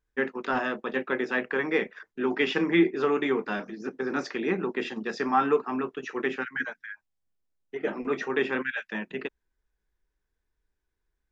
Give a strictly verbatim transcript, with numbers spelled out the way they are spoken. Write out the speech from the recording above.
Budget होता है, budget का डिसाइड करेंगे। लोकेशन भी जरूरी होता है बिजनेस के लिए, लोकेशन जैसे मान लो हम लोग तो छोटे शहर में रहते हैं, ठीक है, हम लोग छोटे शहर में रहते हैं, ठीक है।